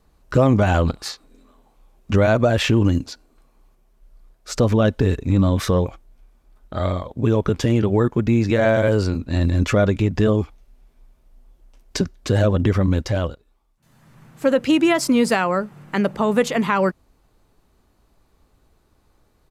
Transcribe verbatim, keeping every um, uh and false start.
gun violence, drive-by shootings, stuff like that, you know. So uh, we'll continue to work with these guys and, and, and try to get them to, to have a different mentality. For the P B S NewsHour and the Povich and Howard